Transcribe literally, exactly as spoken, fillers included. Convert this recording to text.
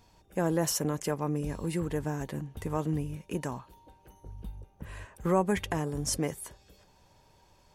Jag är ledsen att jag var med och gjorde världen till vad den är idag. Robert Allen Smith.